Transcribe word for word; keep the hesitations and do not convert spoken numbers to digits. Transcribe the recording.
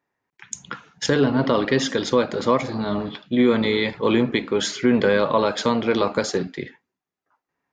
Selle nädala keskel soetas Arsenal Lyoni Olympicust ründaja Alexandre Lacazette'i.